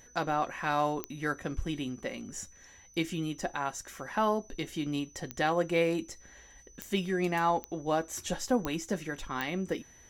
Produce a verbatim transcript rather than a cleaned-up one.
about how you're completing things. If you need to ask for help, if you need to delegate, figuring out what's just a waste of your time that